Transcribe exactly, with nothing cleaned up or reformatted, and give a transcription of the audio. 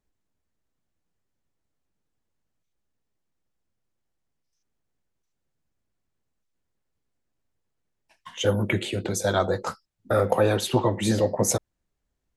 J'avoue que Kyoto, ça a l'air d'être incroyable, surtout qu'en plus, ils ont conservé